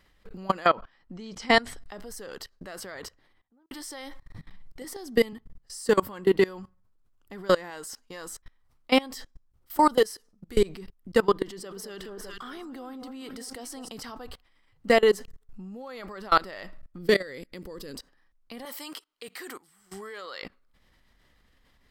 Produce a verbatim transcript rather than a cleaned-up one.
one oh. The tenth episode. That's right. Let me just say, this has been so fun to do. It really has, yes. And for this big double digits episode, I am going to be discussing a topic that is muy importante. Very important. And I think it could really,